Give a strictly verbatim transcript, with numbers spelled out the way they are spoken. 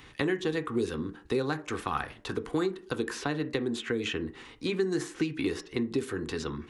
Energetic rhythm, they electrify to the point of excited demonstration even the sleepiest indifferentism.